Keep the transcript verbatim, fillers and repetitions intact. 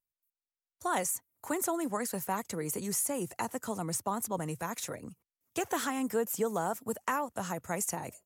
Plus, Quince only works with factories that use safe, ethical, and responsible manufacturing. Get the high-end goods you'll love without the high price tag,